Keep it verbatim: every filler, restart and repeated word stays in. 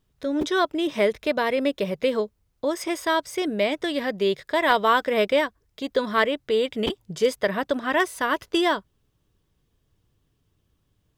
तुम जो अपनी हेल्थ के बारे में कहते हो, उस हिसाब से मैं तो यह देखकर अवाक रह गया कि तुम्हारे पेट ने जिस तरह तुम्हारा साथ दिया।